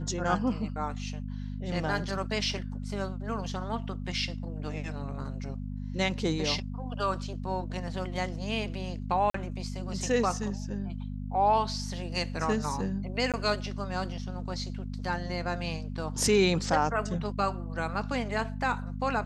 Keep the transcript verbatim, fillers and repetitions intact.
immagino. Pesce. Cioè, Immagino. mangiano pesce, il cu- se- loro usano molto il pesce crudo, io non lo mangio. Neanche Pesce io. crudo, tipo, che ne so, gli allievi, polipi, queste cose Sì, qua, sì, sì. crudi, ostriche, però Sì, no. sì. È vero che oggi come oggi sono quasi tutti da allevamento. Sì, Ho sempre infatti. avuto paura, ma poi in realtà un po' la